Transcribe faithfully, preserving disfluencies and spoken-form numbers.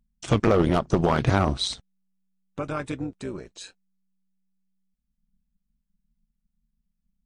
For blowing up the White House. But I didn't do it.